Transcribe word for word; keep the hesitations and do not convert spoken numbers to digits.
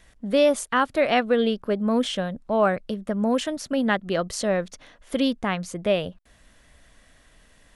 This after every liquid motion or, if the motions may not be observed, three times a day.